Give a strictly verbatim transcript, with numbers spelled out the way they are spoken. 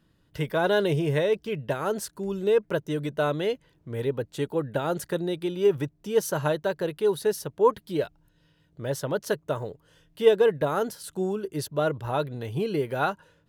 ठिकाना नहीं है कि डांस स्कूल ने प्रतियोगिता में मेरे बच्चे को डांस करने के लिए वित्तीय सहायता करके उसे सपोर्ट किया। मैं समझ सकता हूँ कि अगर डांस स्कूल इस बार भाग नहीं लेगा,